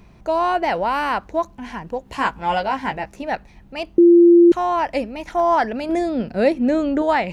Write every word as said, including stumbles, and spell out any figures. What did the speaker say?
ก็แบบว่าพวกอาหารพวกผักเนาะแล้วก็อาหารแบบที่แบบไม่ทอดเอ้ยไม่ทอดแล้วไม่นึ่งเอ้ยนึ่งด้วย